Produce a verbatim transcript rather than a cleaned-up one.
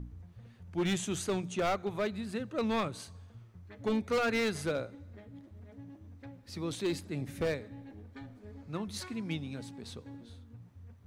Por isso São Tiago vai dizer para nós, com clareza, se vocês têm fé, não discriminem as pessoas.